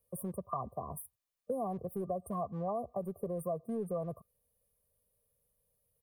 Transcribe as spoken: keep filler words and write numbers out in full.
listen to podcasts. And if you'd like to help more educators like you join the